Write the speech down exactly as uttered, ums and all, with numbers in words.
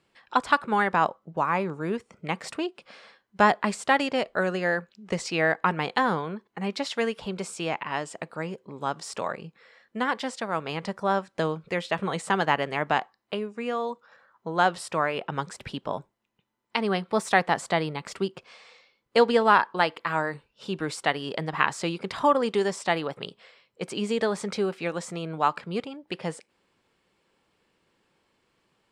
I'll talk more about why Ruth next week, but I studied it earlier this year on my own, and I just really came to see it as a great love story. Not just a romantic love, though there's definitely some of that in there, but a real love story amongst people. Anyway, we'll start that study next week. It'll be a lot like our Hebrew study in the past, so you can totally do this study with me. It's easy to listen to if you're listening while commuting because